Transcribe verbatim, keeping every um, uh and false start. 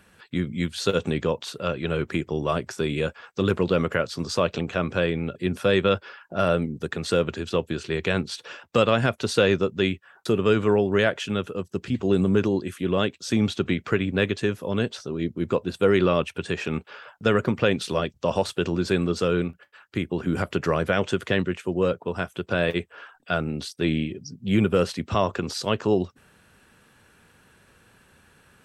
You, you've certainly got, uh, you know, people like the uh, the Liberal Democrats and the cycling campaign in favour, um, the Conservatives obviously against. But I have to say that the sort of overall reaction of, of the people in the middle, if you like, seems to be pretty negative on it. That we, we've got this very large petition. There are complaints like the hospital is in the zone. People who have to drive out of Cambridge for work will have to pay. And the University Park and Cycle